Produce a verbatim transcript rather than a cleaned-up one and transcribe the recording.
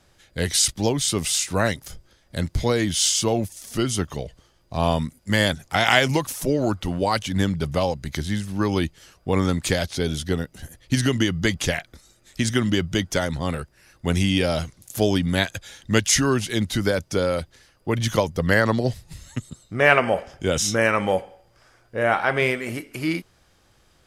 explosive strength and plays so physical. Um, man, I, I look forward to watching him develop because he's really one of them cats that is gonna. He's gonna be a big cat. He's gonna be a big time hunter when he uh, fully ma- matures into that. Uh, what did you call it? The manimal. Manimal. Yes. Manimal. Yeah, I mean he he.